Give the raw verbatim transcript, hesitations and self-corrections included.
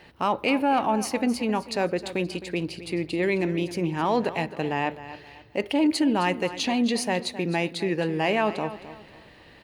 However, on seventeenth October twenty twenty-two, during a meeting held at the lab, it came to light that changes had to be made to the layout of